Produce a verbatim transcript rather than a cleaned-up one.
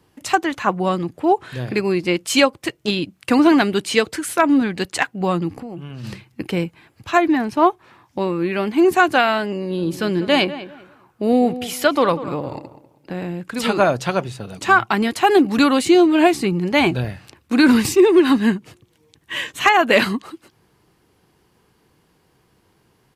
차들 다 모아놓고 네. 그리고 이제 지역 특, 이 경상남도 지역 특산물도 쫙 모아놓고 음. 이렇게 팔면서 어, 이런 행사장이 있었는데 오, 오 비싸더라고요. 네 그리고 차가요 차가 비싸다고? 차 아니요 차는 무료로 시음을 할 수 있는데 네. 무료로 시음을 하면 사야 돼요.